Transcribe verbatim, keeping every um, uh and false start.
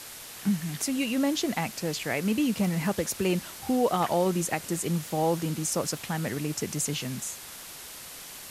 Mm-hmm. So you, you mentioned actors, right? Maybe you can help explain who are all these actors involved in these sorts of climate-related decisions.